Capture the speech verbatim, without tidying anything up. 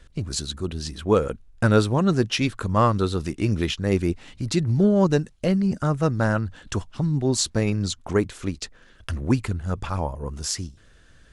He was as good as his word, and as one of the chief commanders of the English navy, he did more than any other man to humble Spain's great fleet and weaken her power on the sea.